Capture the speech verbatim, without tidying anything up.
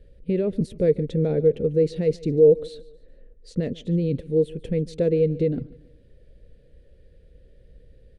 He had often spoken to Margaret of these hasty walks, snatched in the intervals between study and dinner.